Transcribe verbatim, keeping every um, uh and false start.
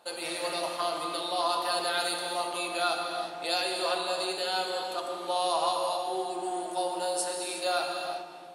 به والأرحام إن الله كان عليكم رقيبا يا أيها الذين آمنوا اتقوا الله